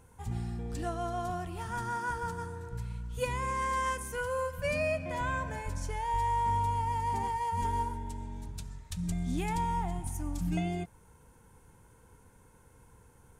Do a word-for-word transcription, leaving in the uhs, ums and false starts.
Gloria, Jezu, witamy Cię. Jezu, witamy